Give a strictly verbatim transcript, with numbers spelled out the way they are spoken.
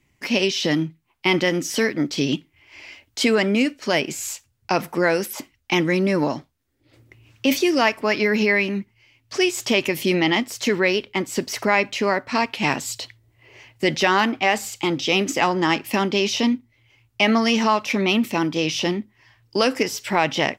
and uncertainty to a new place of growth and renewal. If you like what you're hearing, please take a few minutes to rate and subscribe to our podcast. The John S. and James L. Knight Foundation, Emily Hall Tremaine Foundation, Locust Project,